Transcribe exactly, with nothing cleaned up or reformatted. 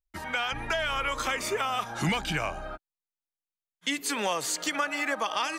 なんだよあの会社。フマキラ。いつもは隙間にいれば安